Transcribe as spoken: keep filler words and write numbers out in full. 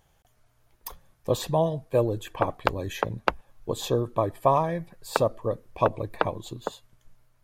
The small village population was served by five separate public houses.